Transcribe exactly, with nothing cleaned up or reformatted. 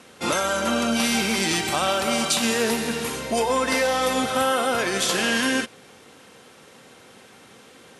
难以排遣我两海誓。